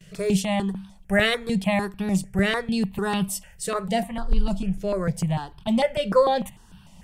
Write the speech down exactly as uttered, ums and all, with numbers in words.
brand new characters, brand new threats, so I'm definitely looking forward to that. And then they go on to